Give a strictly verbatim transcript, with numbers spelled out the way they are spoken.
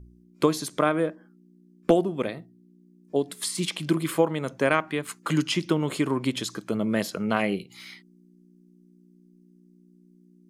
той се справя по-добре от всички други форми на терапия, включително хирургическата намеса, най-